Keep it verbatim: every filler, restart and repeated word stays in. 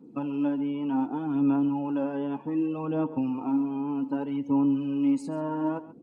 الذين آمنوا لا يحل لكم أن ترثوا النساء